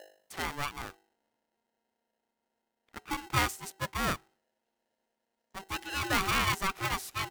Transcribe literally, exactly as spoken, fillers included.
time right now. I couldn't pass this book up. I'm thinking in my head as I kind of